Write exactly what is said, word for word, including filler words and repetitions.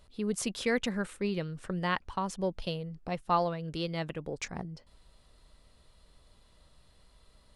He would secure to her freedom from that possible pain by following the inevitable trend.